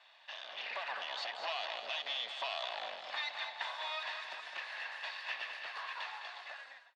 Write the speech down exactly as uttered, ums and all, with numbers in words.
Better Music Live ninety-five.